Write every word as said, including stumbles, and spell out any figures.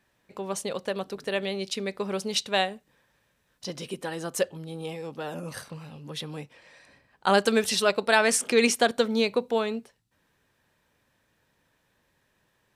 jako vlastně o tématu, které mě něčím jako hrozně štve. Že digitalizace umění, jako, bože můj. Ale to mi přišlo jako právě skvělý startovní jako point.